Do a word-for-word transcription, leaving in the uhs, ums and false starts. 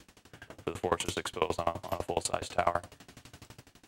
for the forces exposed on a, on a full-size tower.